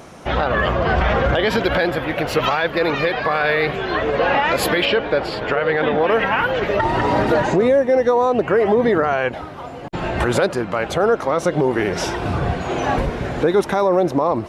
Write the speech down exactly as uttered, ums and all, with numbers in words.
I don't know. I guess it depends if you can survive getting hit by a spaceship that's driving underwater. We are gonna go on the Great Movie Ride, presented by Turner Classic Movies. There goes Kylo Ren's mom.